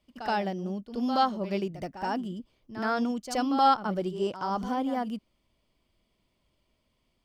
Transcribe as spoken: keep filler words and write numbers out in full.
ಕಾಳನ್ನು ತುಂಬಾ ಹೊಗಳಿದ್ದಕ್ಕಾಗಿ ನಾನು ಚಂಬಾ ಅವರಿಗೆ ಆಭಾರಿಯಾಗಿ